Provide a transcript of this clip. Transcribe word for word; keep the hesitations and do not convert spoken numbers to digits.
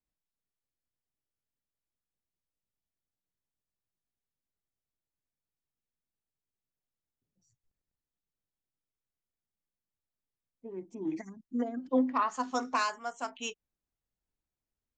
Sim, sim, já fizemos um caça-fantasma, só que